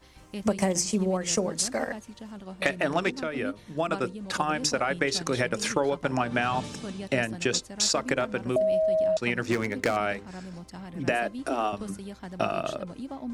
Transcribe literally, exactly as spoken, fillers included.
because she wore a short skirt. And, and let me tell you, one of the times that I basically had to throw up in my mouth and just suck it up and move, interviewing a guy that um, uh,